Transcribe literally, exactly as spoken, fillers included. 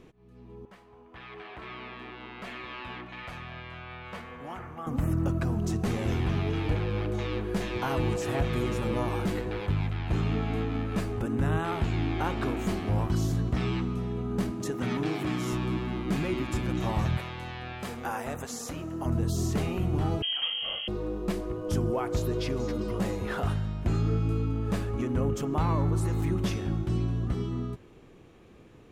One month ago today, I was happy as a lark, but now I go for walks, to the movies, maybe to the park. I have a seat on the same old to watch the children play, huh? You know tomorrow is the future.